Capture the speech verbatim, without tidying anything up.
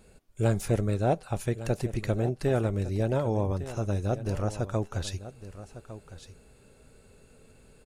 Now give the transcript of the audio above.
La enfermedad afecta típicamente a la mediana o avanzada edad de raza caucásica.